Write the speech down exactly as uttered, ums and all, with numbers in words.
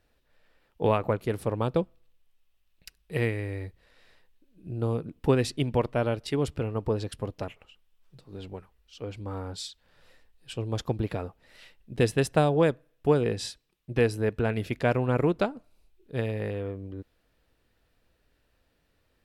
o a cualquier formato. Eh, no puedes importar archivos, pero no puedes exportarlos. Entonces, bueno, eso es más, eso es más complicado. Desde esta web puedes desde planificar una ruta, eh,